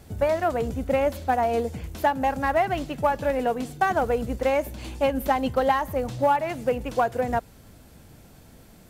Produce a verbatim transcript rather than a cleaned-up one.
Pedro, veintitrés para el San Bernabé, veinticuatro en el Obispado, veintitrés en San Nicolás, en Juárez, veinticuatro en